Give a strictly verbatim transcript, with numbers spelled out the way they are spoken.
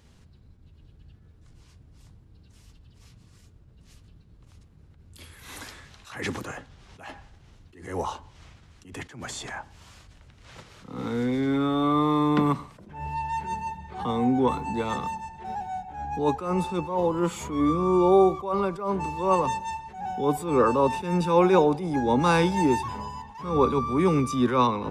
还是不对，来，笔给我，你得这么写。哎呀，韩管家，我干脆把我这水云楼关了张得了，我自个儿到天桥撂地，我卖艺去，那我就不用记账了。